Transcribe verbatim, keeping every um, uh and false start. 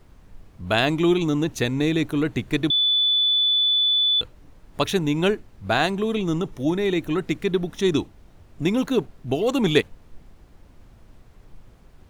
ബാംഗ്ലൂരിൽ നിന്ന് ചെന്നൈയിലേക്കുള്ള ടിക്കറ്റ്, പക്ഷെ നിങ്ങൾ ബാംഗ്ലൂരിൽ നിന്ന് പൂനെയിലേക്കുള്ള ടിക്കറ്റ് ബുക്ക് ചെയ്തു. നിങ്ങൾക്ക് ബോധമില്ലേ?